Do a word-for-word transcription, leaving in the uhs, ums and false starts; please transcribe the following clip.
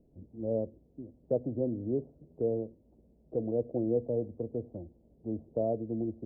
É, já fizemos isso, que, é, que a mulher conheça a rede de proteção do Estado e do município.